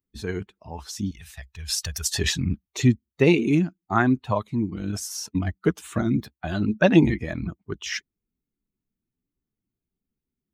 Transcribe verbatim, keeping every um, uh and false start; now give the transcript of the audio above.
episode of The Effective Statistician. Today, I'm talking with my good friend Alan Benning again, which